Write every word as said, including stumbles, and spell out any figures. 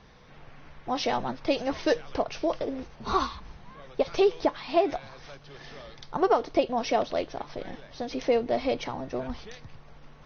Martial man's taking a foot touch. What is... Ah, you take your head off. I'm about to take Martial's legs off here, since he failed the head challenge only.